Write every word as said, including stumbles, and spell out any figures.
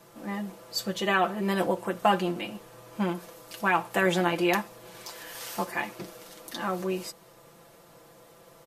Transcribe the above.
and switch it out, and then it will quit bugging me. Hmm. Wow, there's an idea. Okay. Uh, we